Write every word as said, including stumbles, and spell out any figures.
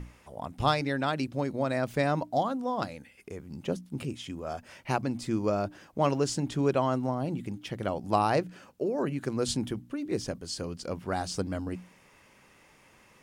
On Pioneer ninety point one F M, online. If, just in case you uh, happen to uh, want to listen to it online, you can check it out live, or you can listen to previous episodes of Wrestling Memory.